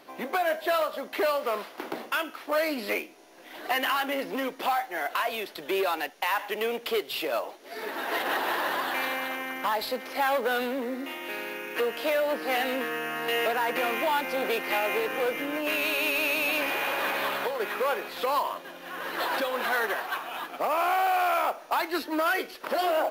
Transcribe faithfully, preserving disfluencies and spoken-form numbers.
You better tell us who killed him. I'm crazy. And I'm his new partner. I used to be on an afternoon kids show. I should tell them who killed him, but I don't want to because it was me. Holy crud, it's Song. Don't hurt her. Ah! I just might.